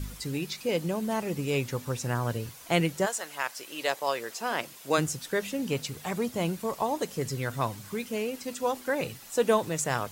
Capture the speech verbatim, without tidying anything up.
to each kid, no matter the age or personality. And it doesn't have to eat up all your time. One subscription gets you everything for all the kids in your home, pre-K to twelfth grade. So don't miss out.